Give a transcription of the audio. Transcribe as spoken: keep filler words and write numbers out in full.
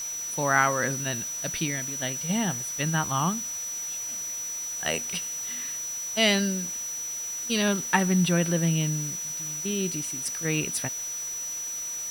four hours and then appear and be like, damn, it's been that long. Like, and, you know, I've enjoyed living in D and D. D C's great. It's fantastic.